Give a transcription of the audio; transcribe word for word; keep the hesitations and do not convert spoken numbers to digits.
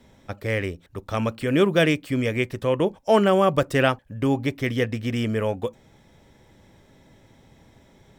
Akeri, ndukamakio ni urugari kiumia giki tondu ona wambatira ndungikiria digiri mirongo